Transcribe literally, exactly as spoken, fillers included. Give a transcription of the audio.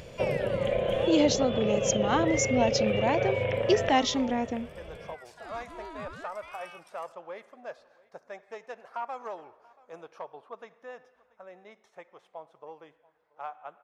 Я шла гулять с мамой, с младшим братом и старшим братом.